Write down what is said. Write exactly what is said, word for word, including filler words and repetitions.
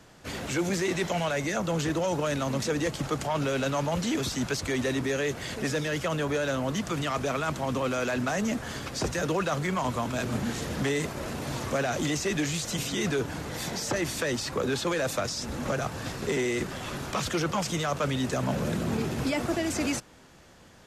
Je vous ai aidé pendant la guerre, donc j'ai droit au Groenland. Donc ça veut dire qu'il peut prendre le, la Normandie aussi, parce qu'il a libéré, les Américains ont libéré la Normandie, il peut venir à Berlin prendre l'Allemagne. C'était un drôle d'argument quand même. Mais voilà, il essaie de justifier, de save face, quoi, de sauver la face. Voilà. Et parce que je pense qu'il n'ira pas militairement. Ouais,